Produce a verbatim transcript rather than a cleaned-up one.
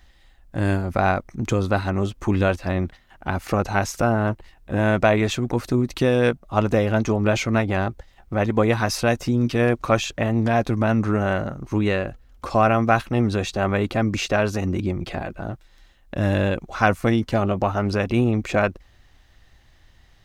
و جزو هنوز پولدارترین افراد هستن، برگشته گفته بود که حالا دقیقاً جمله‌ش رو نگم ولی با یه حسرتی این که کاش انقدر من روی کارم وقت نمیذاشتم و یکم بیشتر زندگی میکردم. حرفایی که حالا با هم زدیم شاید